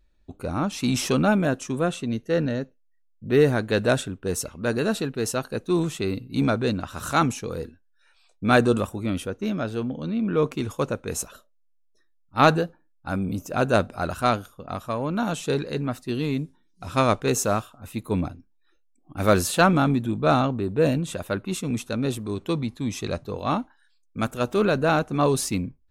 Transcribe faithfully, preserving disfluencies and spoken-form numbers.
שהיא שונה מהתשובה שניתנת בהגדה של פסח. בהגדה של פסח כתוב שאם הבן החכם שואל מה העדות והחוקים המשפטיים, אז אומרים לו כהלכות הפסח. עד, עד ההלכה האחרונה של אין מפטירין אחר הפסח אפיקומן. אבל שמה מדובר בבן שאף על פי שהוא משתמש באותו ביטוי של התורה, מטרתו לדעת מה עושים.